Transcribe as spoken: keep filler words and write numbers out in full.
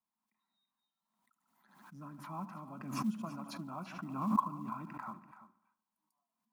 Sein Vater war der Fußball-Nationalspieler Conny Heidkamp.